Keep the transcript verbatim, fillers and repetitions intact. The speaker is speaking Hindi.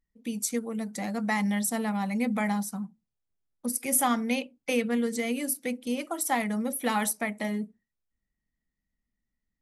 पीछे वो लग जाएगा, बैनर सा लगा लेंगे बड़ा सा। उसके सामने टेबल हो जाएगी, उस पे केक और साइडों में फ्लावर्स पेटल।